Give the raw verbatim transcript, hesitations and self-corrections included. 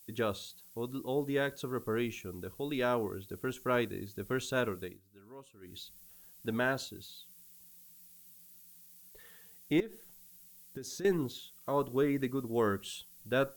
just all the, all the acts of reparation, the holy hours, the first Fridays, the first Saturdays, the rosaries, the masses. If the sins outweigh the good works, that